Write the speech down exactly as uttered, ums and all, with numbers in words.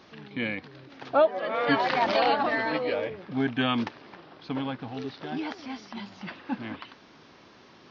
Okay. Oh. Big guy. Would um, somebody like to hold this guy? Yes, yes, yes. There.